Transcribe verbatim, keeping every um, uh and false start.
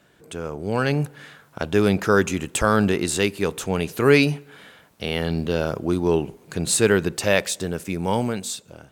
Uh, warning, I do encourage you to turn to Ezekiel twenty-three, and uh, we will consider the text in a few moments. Uh,